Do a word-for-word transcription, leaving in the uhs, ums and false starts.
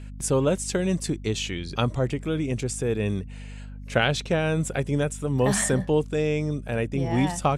So let's turn into issues. I'm particularly interested in trash cans. I think that's the most simple thing. And I think yeah. we've talked